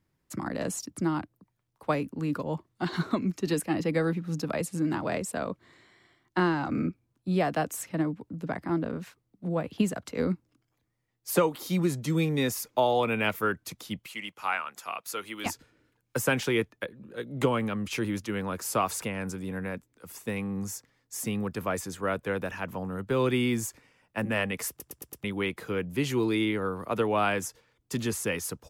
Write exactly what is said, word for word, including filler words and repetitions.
smartest. It's not quite legal um, to just kind of take over people's devices in that way. So, um, yeah, that's kind of the background of what he's up to. So he was doing this all in an effort to keep PewDiePie on top. So he was yeah. essentially going, I'm sure he was doing like soft scans of the Internet of Things, seeing what devices were out there that had vulnerabilities, and then any way could visually or otherwise to just say support